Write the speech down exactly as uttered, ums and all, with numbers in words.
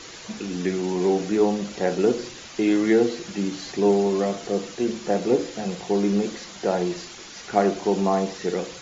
Leurobium tablets, Aerius disloratadine tablets, and Colimix discalcomyces syrup.